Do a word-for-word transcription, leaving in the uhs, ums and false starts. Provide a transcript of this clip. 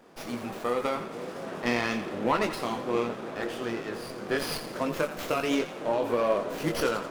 even further. And one example actually is this concept study of a future